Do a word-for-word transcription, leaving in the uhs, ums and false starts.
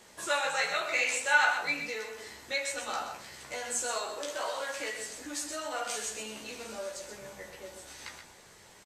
So I was like, okay, stop, redo, mix them up. And so with the older kids who still love this game, even though it's for younger kids,